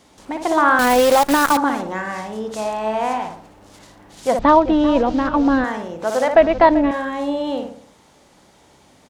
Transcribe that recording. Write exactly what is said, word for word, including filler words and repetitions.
ไม่เป็นไรรอบหน้าเอาใหม่ไงแกอย่าเศร้าดีรอบหน้าเอาใหม่เราจะได้ไปด้วยกันไง